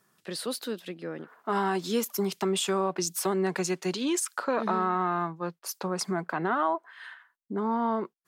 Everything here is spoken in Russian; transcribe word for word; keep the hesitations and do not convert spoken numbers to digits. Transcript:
присутствует в регионе? А, есть у них там еще оппозиционная газета «Риск», угу. а, вот сто восьмой канал, но